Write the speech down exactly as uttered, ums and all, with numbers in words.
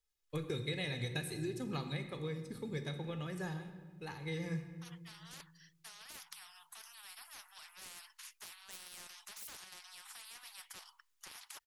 Ôi tưởng cái này là người ta sẽ giữ trong lòng ấy cậu ơi, chứ không người ta không có nói ra ấy. Lạ ghê ha. Còn tớ tớ là kiểu là con người rất là vội vàng, tại vì ờ, tớ sợ là nhiều khi á bây giờ cậu